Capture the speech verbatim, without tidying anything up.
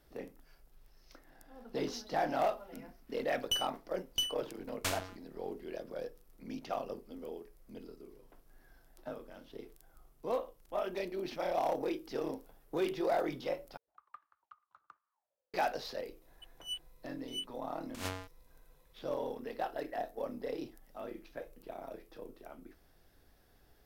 thing. Oh, the they stand up, funny, they'd have a conference, because there was no traffic in the road, you'd have a meet all out in the road, middle of the road. And we're going to say, well, what I'm going to do is I'll wait till, wait till Harry Jet got to say. And they go on, and so they got like that one day. I expect the job, I told John before.